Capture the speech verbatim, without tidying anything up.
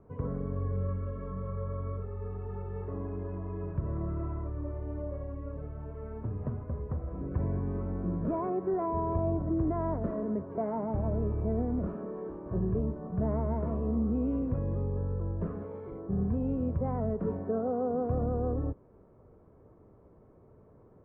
Jij blijft naar me kijken, verliest mij niet, niet uit het oog.